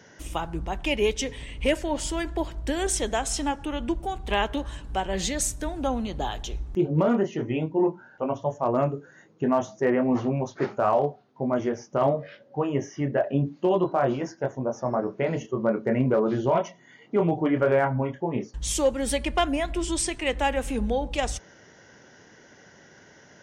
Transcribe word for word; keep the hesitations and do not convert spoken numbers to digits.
Fábio Baquerete reforçou a importância da assinatura do contrato para a gestão da unidade. Firmando este vínculo, então nós estamos falando que nós teremos um hospital com uma gestão conhecida em todo o país, que é a Fundação Mário Pena, Instituto Mário Pena em Belo Horizonte, e o Mucuri vai ganhar muito com isso. Sobre os equipamentos, o secretário afirmou que as